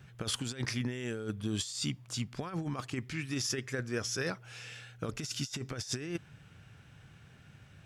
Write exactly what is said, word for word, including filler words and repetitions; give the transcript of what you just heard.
parce que vous inclinez de six petits points, vous marquez plus d'essais que l'adversaire. Alors qu'est-ce qui s'est passé ?